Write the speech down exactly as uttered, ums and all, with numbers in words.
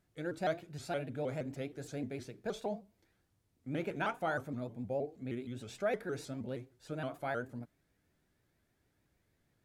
Intertek decided to go ahead and take the same basic pistol, make it not fire from an open bolt, made it use a striker assembly, so now it fired from a